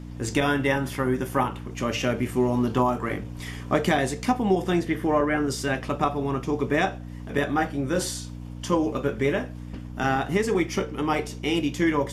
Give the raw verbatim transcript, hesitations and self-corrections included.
is going down through the front, which I showed before on the diagram. Okay, there's a couple more things before I round this uh, clip up I want to talk about, about making this tool a bit better. Uh, here's a wee trick my mate Andy Two Dogs